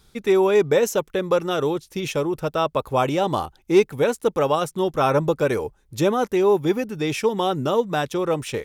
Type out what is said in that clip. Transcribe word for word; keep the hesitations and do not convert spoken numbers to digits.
તેઓએ બે સપ્ટેમ્બરના રોજથી શરૂ થતા પખવાડિયામાં એક વ્યસ્ત પ્રવાસનો પ્રારંભ કર્યો, જેમાં તેઓ વિવિધ દેશોમાં નવ મેચો રમશે.